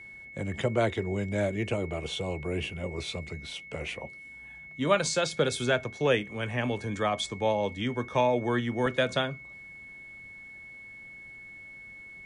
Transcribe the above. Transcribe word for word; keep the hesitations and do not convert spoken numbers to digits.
And to come back and win that, you talk about a celebration, that was something special. Yoenis Cespedes was at the plate when Hamilton drops the ball. Do you recall where you were at that time?